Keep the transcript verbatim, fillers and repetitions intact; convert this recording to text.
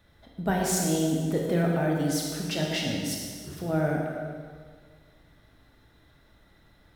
by saying that there are these projections for